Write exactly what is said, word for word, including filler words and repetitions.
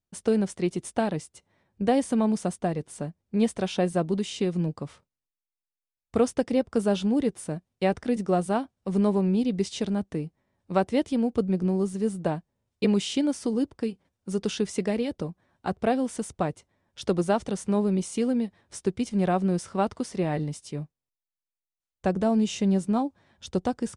Стойно встретить старость, да и самому состариться, не страшась за будущее внуков. Просто крепко зажмуриться и открыть глаза в новом мире без черноты. В ответ ему подмигнула звезда, и мужчина с улыбкой, затушив сигарету, отправился спать, чтобы завтра с новыми силами вступить в неравную схватку с реальностью. Тогда он еще не знал, что так искренне